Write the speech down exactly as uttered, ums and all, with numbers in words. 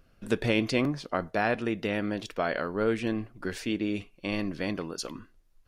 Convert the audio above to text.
The paintings are badly damaged by erosion, graffiti, and vandalism.